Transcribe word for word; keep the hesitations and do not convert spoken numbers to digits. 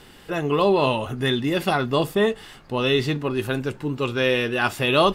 En globo del diez al doce podéis ir por diferentes puntos de, de Azeroth